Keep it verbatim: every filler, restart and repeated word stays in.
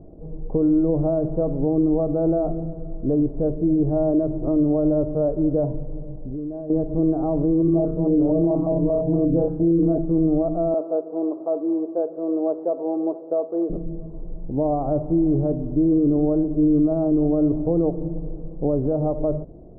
كلها شر وبلاء ليس فيها نفع ولا فائدة، جناية عظيمة ومضرة جسيمة وآفة خبيثة وشر مستطير، ضاع فيها الدين والإيمان والخلق وزهقت